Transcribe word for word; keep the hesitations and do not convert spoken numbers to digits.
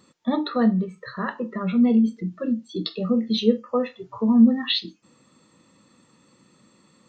Antoine Lestra est un journaliste politique et religieux proche du courant monarchiste.